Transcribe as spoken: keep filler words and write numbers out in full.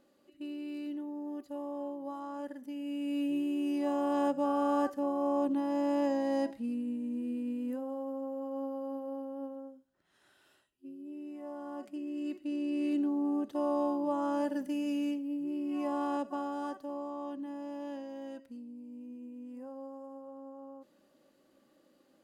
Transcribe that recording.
Pinuto guardi abatone pio, iagi pinuto guardi abatone pio.